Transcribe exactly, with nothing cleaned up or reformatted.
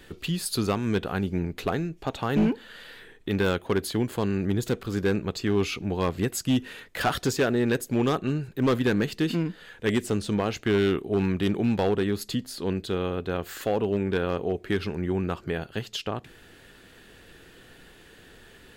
PiS zusammen mit einigen kleinen Parteien. Mhm. In der Koalition von Ministerpräsident Mateusz Morawiecki kracht es ja in den letzten Monaten immer wieder mächtig. Mhm. Da geht es dann zum Beispiel um den Umbau der Justiz und äh, der Forderung der Europäischen Union nach mehr Rechtsstaat.